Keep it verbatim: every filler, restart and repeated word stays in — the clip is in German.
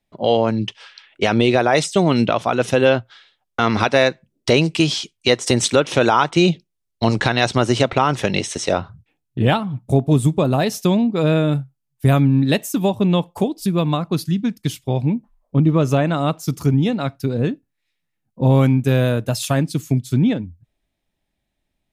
Und ja, mega Leistung und auf alle Fälle ähm, hat er, denke ich, jetzt den Slot für Lati und kann erstmal sicher planen für nächstes Jahr. Ja, apropos super Leistung. Äh, wir haben letzte Woche noch kurz über Markus Liebelt gesprochen und über seine Art zu trainieren aktuell. Und äh, das scheint zu funktionieren.